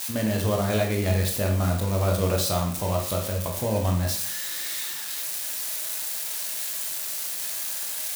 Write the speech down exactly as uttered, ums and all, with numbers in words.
menee suoraan eläkejärjestelmään. Tulevaisuudessa on povattu, että jopa kolmannes.